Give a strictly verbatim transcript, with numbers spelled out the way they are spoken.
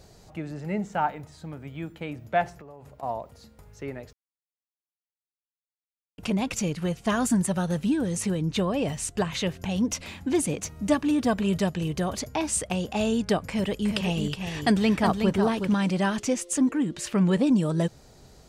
Gives us an insight into some of the U K's best loved arts. See you next time. Connected with thousands of other viewers who enjoy a splash of paint, visit w w w dot s a a dot co dot u k and link up with like-minded artists and groups from within your local